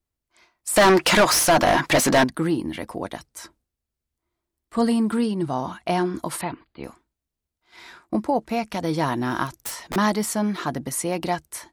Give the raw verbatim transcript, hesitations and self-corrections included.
Sen krossade president Green rekordet. Pauline Green var en komma femtio. Hon påpekade gärna att Madison hade besegrat